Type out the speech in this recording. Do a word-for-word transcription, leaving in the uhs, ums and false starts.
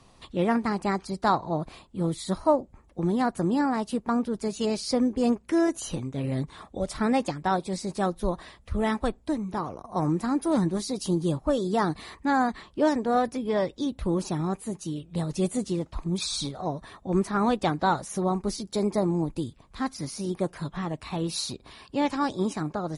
也让大家知道哦，有时候我们要怎么样来去帮助这些身边搁浅的人。我常在讲到就是叫做突然会顿到了哦，我们常常做很多事情也会一样，那有很多这个意图想要自己了结自己的同时哦，我们常常会讲到死亡不是真正目的，它只是一个可怕的开始，因为它会影响到的